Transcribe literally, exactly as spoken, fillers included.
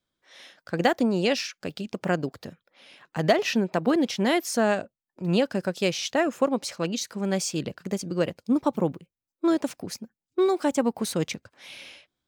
когда ты не ешь какие-то продукты. А дальше над тобой начинается некая, как я считаю, форма психологического насилия, когда тебе говорят: ну попробуй, ну это вкусно, ну хотя бы кусочек.